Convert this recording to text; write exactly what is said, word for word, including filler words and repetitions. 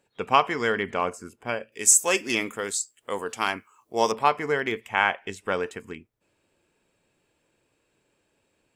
The popularity of dogs as a pet is slightly increased over time, while the popularity of cat is relatively